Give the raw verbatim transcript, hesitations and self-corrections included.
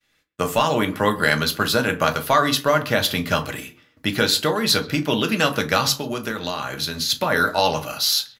The following program is presented by the Far East Broadcasting Company because stories of people living out the gospel with their lives inspire all of us.